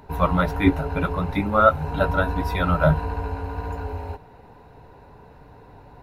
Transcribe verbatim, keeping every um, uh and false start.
de forma escrita, pero continúa la transmisión oral.